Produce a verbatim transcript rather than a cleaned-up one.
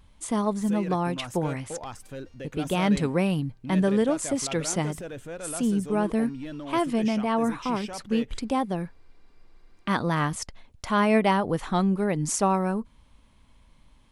themselves in a large forest. It began to rain, and the little sister said, "See, brother, heaven and our hearts weep together." At last, tired out with hunger and sorrow,